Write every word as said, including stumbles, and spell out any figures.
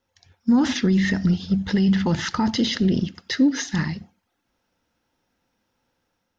Most recently he played for Scottish League Two side